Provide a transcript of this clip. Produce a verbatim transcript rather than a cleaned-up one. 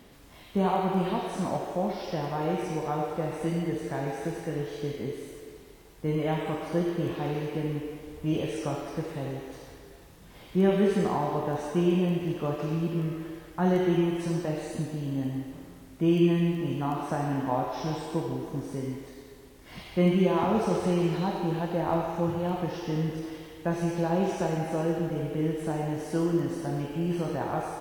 der aber die Herzen erforscht, der weiß, worauf der Sinn des Geistes gerichtet ist, denn er vertritt die Heiligen, wie es Gott gefällt. Wir wissen aber, dass denen, die Gott lieben, alle Dinge zum Besten dienen, denen, die nach seinem Ratschluss berufen sind. Denn die er ausersehen hat, die hat er auch vorherbestimmt, dass sie gleich sein sollten dem Bild seines Sohnes, damit dieser der